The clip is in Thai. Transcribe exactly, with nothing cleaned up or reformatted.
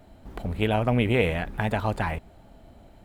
ผมคิดแล้วต้องมีพี่เอ๋น่าจะเข้าใจ